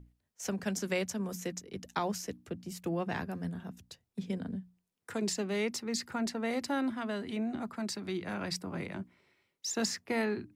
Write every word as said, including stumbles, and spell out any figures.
som konservator må sætte et afsæt på de store værker, man har haft i hænderne. Konservator, hvis konservatoren har været inde og konservere og restaurere, så skal